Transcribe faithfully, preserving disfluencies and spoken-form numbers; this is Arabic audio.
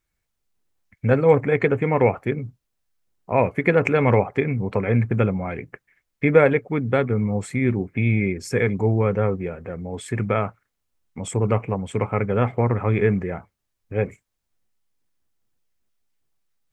ده اللي هو تلاقي كده في مروحتين. اه، في كده هتلاقي مروحتين وطالعين كده للمعالج. في بقى ليكويد بقى بالمواسير، وفي سائل جوه ده ده ده مواسير بقى، ماسوره داخله ماسوره خارجه، ده حوار هاي اند يعني، غالي.